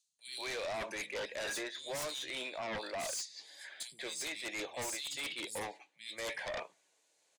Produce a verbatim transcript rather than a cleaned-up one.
will obligate at least once in our lives to visit the holy city of Mecca.